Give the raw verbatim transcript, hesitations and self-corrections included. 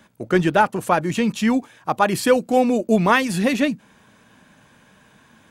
O candidato Fábio Gentil apareceu como o mais rejeitado.